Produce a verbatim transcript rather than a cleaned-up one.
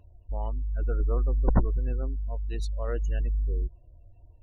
formed as a result of the protenism of this orogenic phase.